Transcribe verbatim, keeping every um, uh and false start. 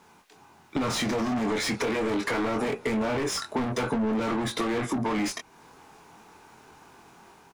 La ciudad universitaria de Alcalá de Henares cuenta con un largo historial futbolístico.